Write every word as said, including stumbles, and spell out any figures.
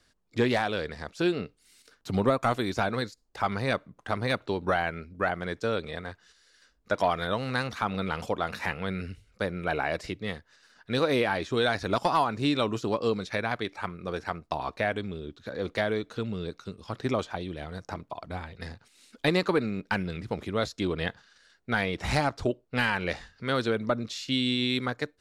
เยอะแยะเลยนะครับซึ่งสมมุติว่ากราฟิกดีไซน์ต้องไปทำให้กับทำให้กับตัวแบรนด์แบรนด์แมเนเจอร์อย่างเงี้ยนะแต่ก่อนเนี่ยต้องนั่งทำกันหลังขดหลังแข็งมันเป็นหลายๆอาทิตย์เนี่ยอันนี้ก็ เอ ไอ ช่วยได้เสร็จแล้วก็เอาอันที่เรารู้สึกว่าเออมันใช้ได้ไปทำเราไปทำต่อแก้ด้วยมือแก้ด้วยเครื่องมือที่เราใช้อยู่แล้วเนี่ยทำต่อได้นะฮะไอ้นี่ก็เป็นอันหนึ่งที่ผมคิดว่าสกิลอันเนี้ยในแทบทุกงานเลยไม่ว่าจะเป็นบัญชีมาร์เก็ต